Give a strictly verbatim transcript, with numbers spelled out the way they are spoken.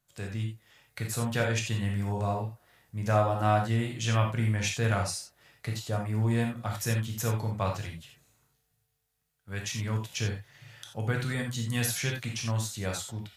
Vtedy, keď som ťa ešte nemiloval, mi dáva nádej, že ma príjmeš teraz, keď ťa milujem a chcem ti celkom patriť. Večný Otče, obetujem ti dnes všetky čnosti a skutky,